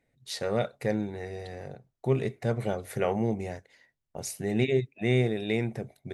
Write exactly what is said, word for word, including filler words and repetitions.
سواء كان آه، كل التبغ في العموم يعني. أصل ليه ليه ليه أنت